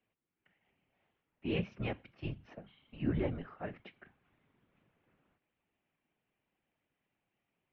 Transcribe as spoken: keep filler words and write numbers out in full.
Песня «Птица» Юлия Михальчик.